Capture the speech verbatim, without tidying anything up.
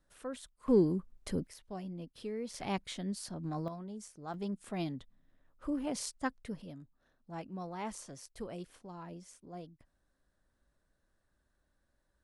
First clue to explain the curious actions of Maloney's loving friend, who has stuck to him like molasses to a fly's leg.